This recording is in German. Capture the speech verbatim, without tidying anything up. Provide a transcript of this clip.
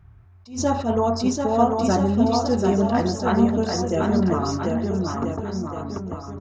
Dieser verlor zuvor seine Liebste während eines Angriffs der Römer.